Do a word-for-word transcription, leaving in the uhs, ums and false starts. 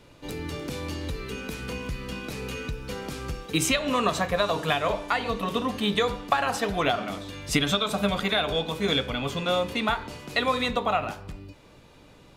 Y si aún no nos ha quedado claro, hay otro truquillo para asegurarnos. Si nosotros hacemos girar el huevo cocido y le ponemos un dedo encima, el movimiento parará.